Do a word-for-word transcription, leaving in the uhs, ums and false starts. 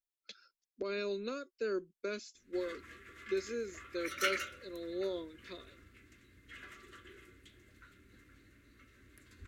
While not their best work, this is their best in a long time.